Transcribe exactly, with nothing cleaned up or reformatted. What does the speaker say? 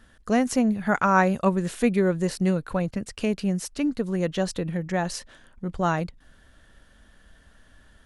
Glancing her eye over the figure of this new acquaintance, Katy instinctively adjusted her dress, replied,